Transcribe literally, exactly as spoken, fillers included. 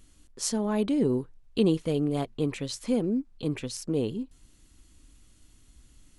So I do. Anything that interests him interests me.